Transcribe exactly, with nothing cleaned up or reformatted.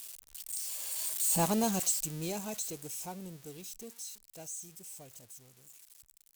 Ferner hat die Mehrheit der Gefangenen berichtet, dass sie gefoltert wurde.